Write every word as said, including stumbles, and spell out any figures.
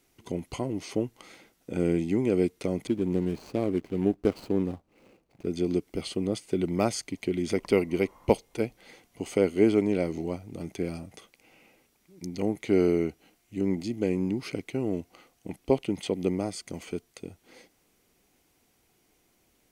comprend au fond, euh, Jung avait tenté de nommer ça avec le mot persona. C'est-à-dire le persona, c'était le masque que les acteurs grecs portaient pour faire résonner la voix dans le théâtre. Donc, euh, Jung dit, ben nous, chacun, on, on porte une sorte de masque, en fait.